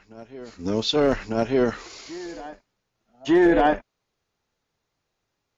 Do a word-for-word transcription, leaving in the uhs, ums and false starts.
Not here. No, sir. Not here. Jude, I... Jude, I...